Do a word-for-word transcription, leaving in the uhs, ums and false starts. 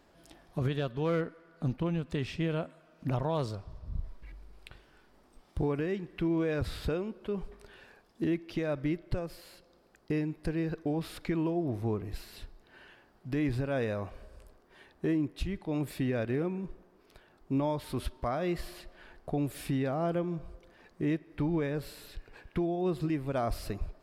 Ao vereador Antônio Teixeira da Rosa. Porém, tu és santo e que habitas entre os que louvores de Israel. Em ti confiaremos, nossos pais confiaram, e tu és, tu os livrassem.